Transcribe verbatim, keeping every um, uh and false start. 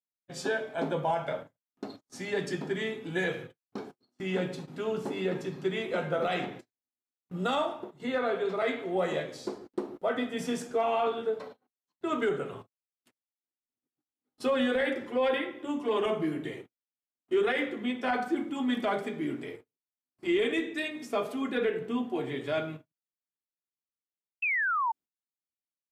at the bottom, C H three left, C H two, C H three at the right. Now here I will write O H. What is this is called? two butanol. So you write chlorine, two chlorobutane. You write methoxy, two methoxybutane. Anything substituted in two position,